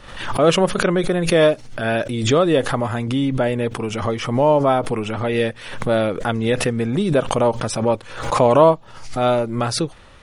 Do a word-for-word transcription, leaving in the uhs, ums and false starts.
آیا شما فکر میکنین که ایجاد یک هماهنگی بین پروژه های شما و پروژه های امنیت ملی در قرى و قصبات کارا محسوب